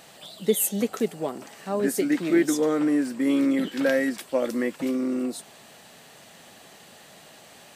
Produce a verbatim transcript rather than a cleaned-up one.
This liquid one, how is it used? This liquid one is being utilized for making